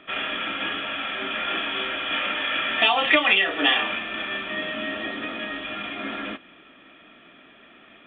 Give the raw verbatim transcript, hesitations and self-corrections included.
Now let's go in here for now.